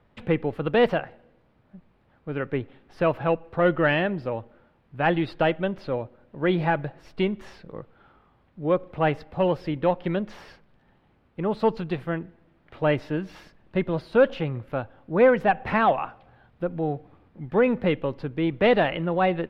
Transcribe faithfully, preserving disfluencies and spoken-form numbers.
people for the better, whether it be self-help programs or value statements or rehab stints or workplace policy documents. In all sorts of different places, people are searching for where is that power that will bring people to be better in the way that